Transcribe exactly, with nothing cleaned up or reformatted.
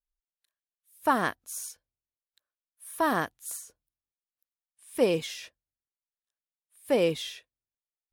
fats, fats, fish, fish.